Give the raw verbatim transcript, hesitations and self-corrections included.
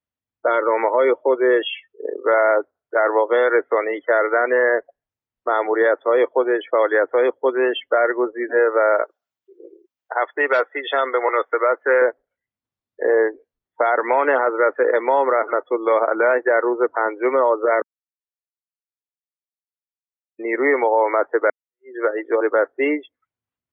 برنامه‌های خودش و در واقع رسانه‌ای کردن مأموریت‌های خودش، فعالیت‌های خودش برگزیده و هفته بسیج هم به مناسبت فرمان حضرت امام رحمت الله علیه در روز پنجم آذر نیروی مقاومت بسیج و ایجاد بسیج